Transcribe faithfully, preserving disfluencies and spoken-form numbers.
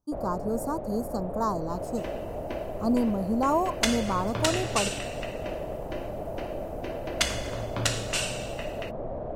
કાર્યો સાથે સંકળાયેલા છે અને મહિલાઓ અને બાળકોને પડ